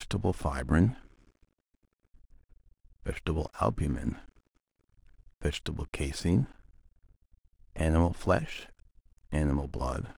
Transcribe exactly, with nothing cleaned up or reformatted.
vegetable fibrin, vegetable albumin, vegetable casein, animal flesh, animal blood,